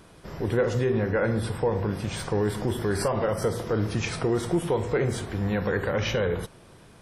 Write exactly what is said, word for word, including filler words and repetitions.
Утверждение границы форм политического искусства и сам процесс политического искусства, он в принципе не прекращается.